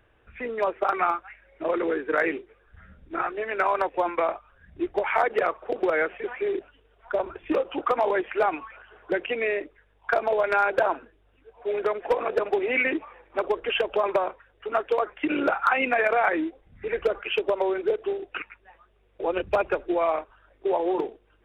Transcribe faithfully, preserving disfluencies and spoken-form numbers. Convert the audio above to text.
finywa sana na wale wa Israeli. Na mimi naona kwamba iko haja kubwa ya sisi kama sio tu kama Waislamu lakini kama wanadamu kuunga mkono jambo hili na kuhakikisha kwamba tunatoa kila aina ya rai ili tuhakikishe kwamba wenzetu wamepata kuwa kuwa huru.